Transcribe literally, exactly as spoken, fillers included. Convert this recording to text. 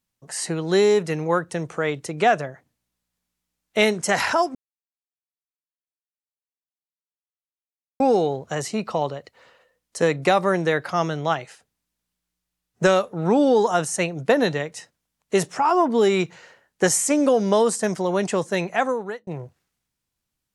who lived and worked and prayed together. And to help rule, as he called it, to govern their common life. The rule of Saint Benedict is probably the single most influential thing ever written